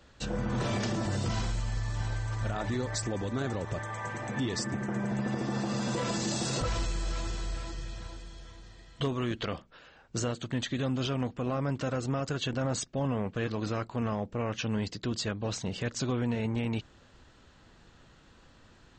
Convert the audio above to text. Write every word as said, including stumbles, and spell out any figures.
Radio Slobodna Evropa. Vijesti. Dobro jutro. Zastupnički dom državnog parlamenta razmatrat će danas ponovno prijedlog zakona o proračunu institucija Bosne i Hercegovine i njenih